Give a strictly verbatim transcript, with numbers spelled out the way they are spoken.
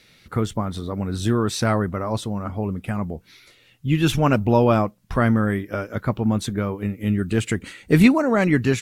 co-sponsors. I want to zero salary, but I also want to hold him accountable. You just won a blowout primary uh, a couple of months ago in, in your district. If you went around your district